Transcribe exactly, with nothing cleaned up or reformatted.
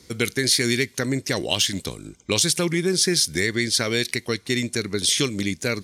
Advertencia directamente a Washington. Los estadounidenses deben saber que cualquier intervención militar